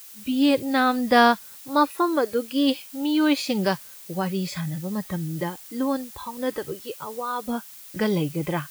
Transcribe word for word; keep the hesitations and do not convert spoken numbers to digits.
ꯚꯤꯌꯦꯠꯅꯥꯝꯗ ꯃꯐꯝ ꯑꯗꯨꯒꯤ ꯃꯤꯑꯣꯏꯁꯤꯡꯒ ꯋꯥꯔꯤ ꯁꯥꯅꯕ ꯃꯇꯝꯗ ꯂꯣꯟ ꯐꯥꯎꯅꯗꯕꯒꯤ ꯑꯋꯥꯕꯒ ꯂꯩꯒꯗ꯭ꯔꯥ?